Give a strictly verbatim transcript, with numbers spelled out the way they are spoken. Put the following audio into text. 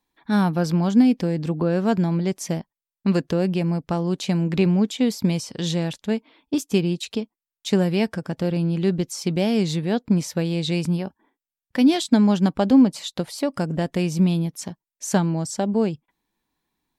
А, возможно, и то, и другое в одном лице. В итоге мы получим гремучую смесь жертвы, истерички, человека, который не любит себя и живет не своей жизнью. Конечно, можно подумать, что все когда-то изменится. Само собой.